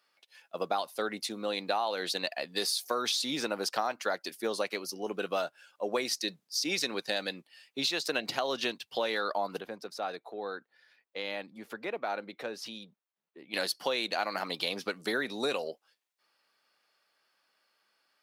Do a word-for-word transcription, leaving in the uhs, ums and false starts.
of about thirty-two million dollars. And this first season of his contract, it feels like it was a little bit of a, a wasted season with him. And he's just an intelligent player on the defensive side of the court. And you forget about him because he, you know, has played, I don't know how many games, but very little.